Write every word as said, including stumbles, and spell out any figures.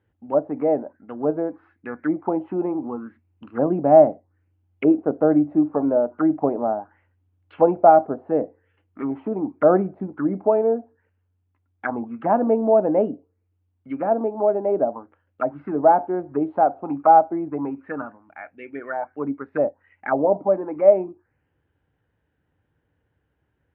once again, the Wizards, their three-point shooting was really bad. eight for thirty-two from the three-point line. twenty-five percent. When you're shooting thirty-two three-pointers, I mean, you got to make more than eight. You got to make more than eight of them. Like you see the Raptors, they shot twenty-five threes, they made ten of them. They were at forty percent. At one point in the game,